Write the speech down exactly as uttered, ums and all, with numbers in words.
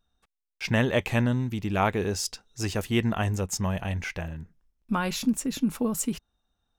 Schnell erkennen, wie die Lage ist, sich auf jeden Einsatz neu einstellen. Meistens ist ein Vorsicht